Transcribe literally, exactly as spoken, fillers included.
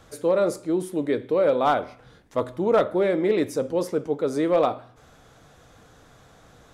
Restoranske usluge, to je laž. Faktura koju je Milica posle pokazivala